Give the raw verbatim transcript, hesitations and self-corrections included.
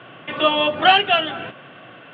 तो प्रण कर